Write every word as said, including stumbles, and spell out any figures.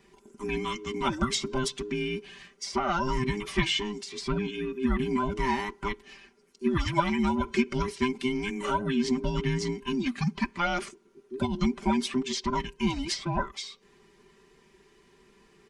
I mean, the, the network's supposed to be solid and efficient, so you, you already know that, but you really want to know what people are thinking and how reasonable it is, and, and you can pick off golden points from just about any source.